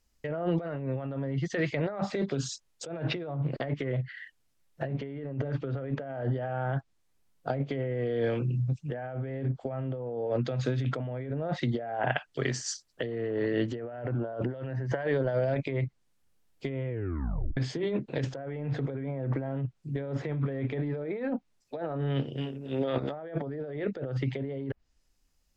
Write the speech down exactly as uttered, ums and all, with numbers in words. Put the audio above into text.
Pero bueno, cuando me dijiste dije, no, sí, pues suena chido, hay que, hay que ir. Entonces, pues ahorita ya hay que mm, ya ver cuándo, entonces, y cómo irnos y ya, pues, eh, llevar la- lo necesario. La verdad que, que pues sí, está bien, súper bien el plan. Yo siempre he querido ir. Bueno, n- n- no, no había podido ir, pero sí quería ir.